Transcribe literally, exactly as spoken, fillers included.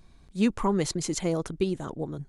You promised Missus Hale to be that woman.